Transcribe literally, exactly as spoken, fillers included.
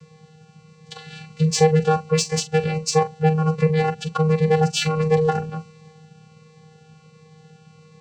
In seguito a questa esperienza vengono premiati come rivelazione dell'anno.